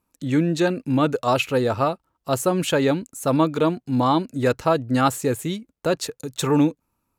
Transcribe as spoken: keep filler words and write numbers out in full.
ಯುಂಜನ್ ಮದ್ ಆಶ್ರಯಃ ಅಸಂಶಯಂ ಸಮಗ್ರಂ ಮಾಂ ಯಥಾ ಜ್ಞಾಸ್ಯಸಿ ತಚ್ ಛೃಣು.